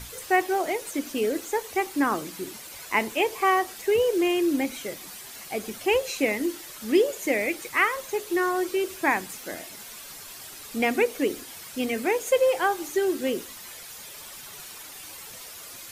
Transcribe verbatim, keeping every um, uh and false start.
Federal Institutes of Technology, and it has three main missions: education, research, and technology transfer. Number three, University of Zurich.